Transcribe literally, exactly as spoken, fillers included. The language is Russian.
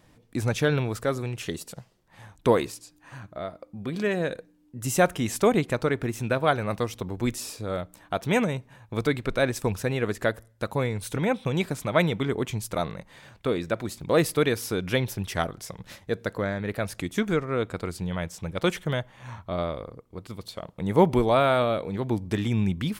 изначальному высказыванию чести. То есть были десятки историй, которые претендовали на то, чтобы быть отменой, в итоге пытались функционировать как такой инструмент, но у них основания были очень странные. То есть, допустим, была история с Джеймсом Чарльзом. Это такой американский ютубер, который занимается ноготочками. Вот это вот все. У него, была, у него был длинный биф